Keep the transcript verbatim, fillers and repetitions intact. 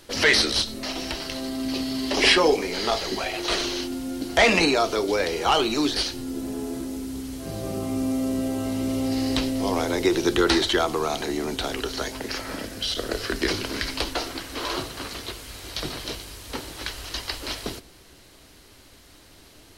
Faces. Show me another way. Any other way. I'll use it. All right, I gave you the dirtiest job around here. You're entitled to thank me for it. I'm sorry, forgive me.